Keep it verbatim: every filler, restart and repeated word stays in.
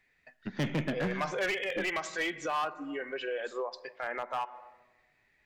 eh, mas- ri- rimasterizzati. Io invece dovevo aspettare Natale